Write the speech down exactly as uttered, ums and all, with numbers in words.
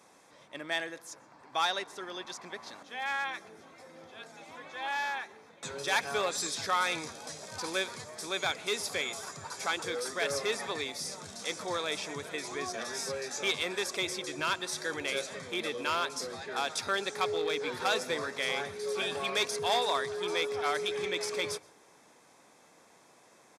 in a manner that violates their religious convictions. Jack! Justice for Jack! Jack Phillips is trying to live to live out his faith, trying to express his beliefs in correlation with his business. He, in this case, he did not discriminate. He did not uh, turn the couple away because they were gay. He, he makes all art. He, make, uh, he, he makes cakes.